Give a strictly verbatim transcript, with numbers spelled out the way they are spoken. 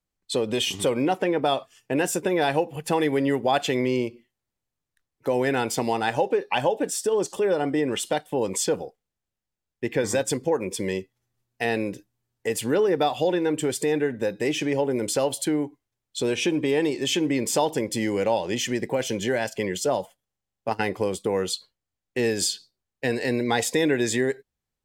So this, mm-hmm. so nothing about, and that's the thing. I hope, Tony, when you're watching me go in on someone, I hope it, I hope it still is clear that I'm being respectful and civil, because mm-hmm. that's important to me. And it's really about holding them to a standard that they should be holding themselves to. So there shouldn't be any, this shouldn't be insulting to you at all. These should be the questions you're asking yourself behind closed doors is, and, and my standard is you're,